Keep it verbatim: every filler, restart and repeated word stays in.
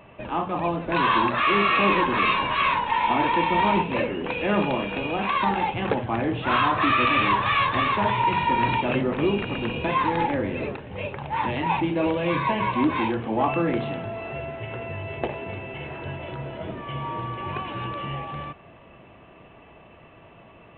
alcoholic beverages is prohibited. Artificial noisemakers, air horns, and electronic amplifiers shall not be permitted, and such instruments shall be removed from the spectator area. The N C double A thanks you for your cooperation.